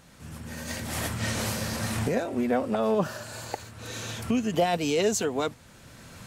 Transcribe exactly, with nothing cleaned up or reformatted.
Yeah, we don't know who the daddy is or what